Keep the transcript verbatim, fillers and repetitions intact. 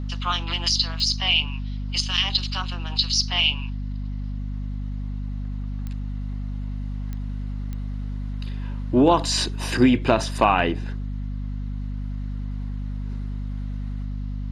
The Prime Minister of Spain is the head of government of Spain. What's three plus five?